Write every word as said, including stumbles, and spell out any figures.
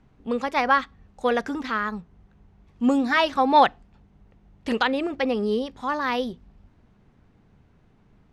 มึงเข้าใจป่ะคนละครึ่งทางมึงให้เขาหมดถึงตอนนี้มึงเป็นอย่างนี้เพราะอะไร